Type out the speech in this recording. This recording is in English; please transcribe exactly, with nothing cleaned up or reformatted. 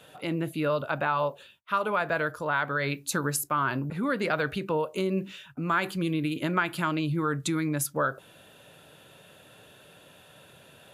in the field about how do I better collaborate to respond? Who are the other people in my community, in my county who are doing this work?